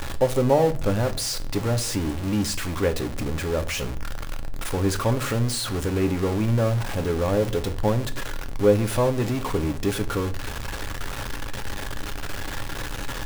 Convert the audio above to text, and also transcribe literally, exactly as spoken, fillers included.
Of them all, perhaps, de Bracy least regretted the interruption, for his conference with the Lady Rowena had arrived at a point where he found it equally difficult